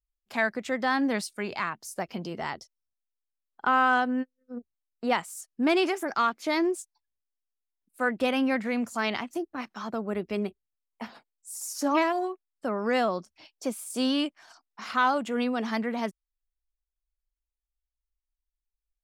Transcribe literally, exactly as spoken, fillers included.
caricature done, there's free apps that can do that. Um, yes, many different options for getting your dream client. I think my father would have been so thrilled to see how Dream one hundred has